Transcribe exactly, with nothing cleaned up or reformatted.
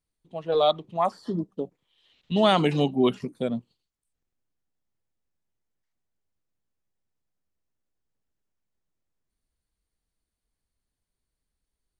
congelado com açúcar. Não é o mesmo gosto, cara.